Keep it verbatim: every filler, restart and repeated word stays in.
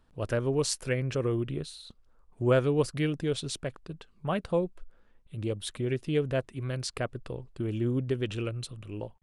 Whatever was strange or odious, whoever was guilty or suspected, might hope, in the obscurity of that immense capital, to elude the vigilance of the law.